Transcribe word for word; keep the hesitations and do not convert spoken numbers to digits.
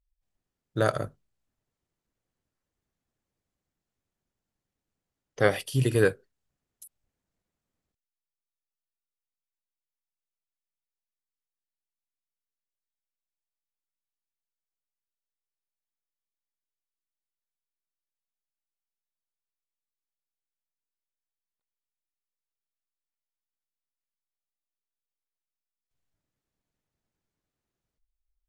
لا. طب احكي لي كده.